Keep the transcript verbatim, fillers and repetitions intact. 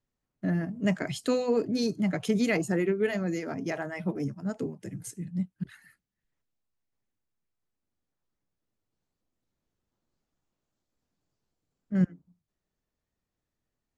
うん、なんか人になんか毛嫌いされるぐらいまではやらない方がいいのかなと思ったりもするよね。うん。